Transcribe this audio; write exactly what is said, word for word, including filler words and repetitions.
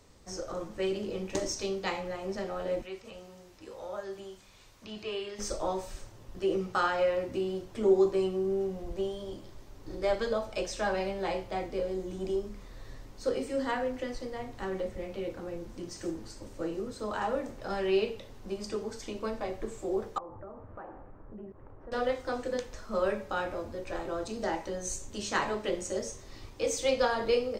A very interesting timelines and all, everything, the, all the details of the empire, the clothing, the level of extravagant life that they were leading. So if you have interest in that, I would definitely recommend these two books for, for you. So I would uh, rate these two books three point five to four out of five. So now let's come to the third part of the trilogy, that is The Shadow Princess. It's regarding